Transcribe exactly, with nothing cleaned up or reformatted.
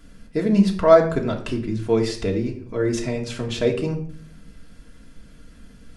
Even his pride could not keep his voice steady or his hands from shaking.